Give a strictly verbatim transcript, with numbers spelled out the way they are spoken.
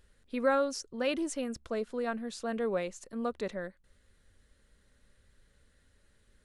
He rose, laid his hands playfully on her slender waist, and looked at her.